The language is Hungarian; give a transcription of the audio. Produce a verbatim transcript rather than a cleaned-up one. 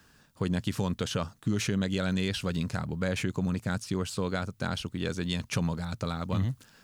hogy neki fontos a külső megjelenés, vagy inkább a belső kommunikációs szolgáltatások, ugye ez egy ilyen csomag általában. Uh-huh.